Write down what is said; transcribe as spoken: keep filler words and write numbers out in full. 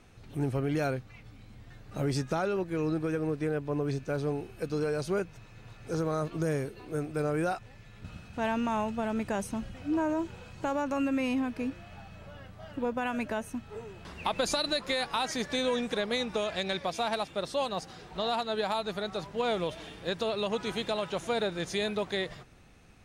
Ni familiares. A visitarlo, porque lo único día que uno tiene para no visitar son estos días de suerte, de, semana de, de, de Navidad. Para Mao, para mi casa. Nada, estaba donde mi hija aquí. Voy para mi casa. A pesar de que ha existido un incremento en el pasaje, las personas no dejan de viajar a diferentes pueblos. Esto lo justifican los choferes diciendo que